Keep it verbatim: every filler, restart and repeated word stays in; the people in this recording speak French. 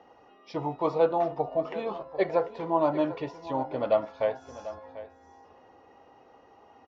Je vous poserai donc pour conclure exactement la même question que Madame Fraysse.